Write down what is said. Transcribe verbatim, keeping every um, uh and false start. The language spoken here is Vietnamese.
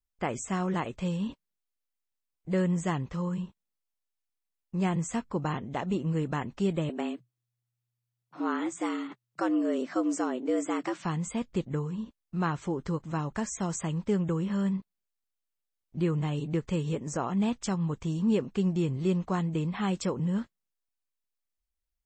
Tại sao lại thế? Đơn giản thôi. Nhan sắc của bạn đã bị người bạn kia đè bẹp. Hóa ra, con người không giỏi đưa ra các phán xét tuyệt đối, mà phụ thuộc vào các so sánh tương đối hơn. Điều này được thể hiện rõ nét trong một thí nghiệm kinh điển liên quan đến hai chậu nước.